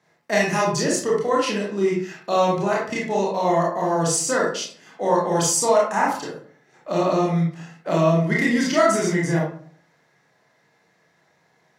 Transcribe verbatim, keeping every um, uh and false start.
and how disproportionately uh, black people are, are searched or, or sought after. Um, um, we can use drugs as an example.